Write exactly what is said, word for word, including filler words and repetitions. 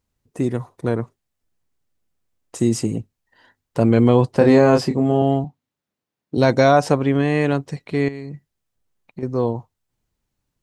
tiro, claro. Sí, sí. También me gustaría así como la casa primero antes que, que todo.